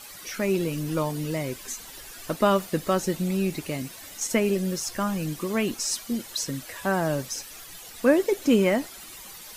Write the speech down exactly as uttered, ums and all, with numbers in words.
trailing long legs. Above, the buzzard mewed again, sailing the sky in great swoops and curves. "Where are the deer?"